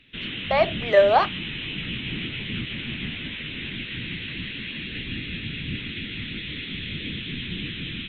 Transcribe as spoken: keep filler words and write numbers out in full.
bếp lửa,